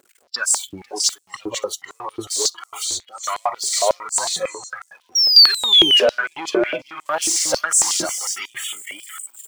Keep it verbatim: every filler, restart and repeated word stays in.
Yes, yes, just stuff, stuff, in the meantime, you leave myself safe.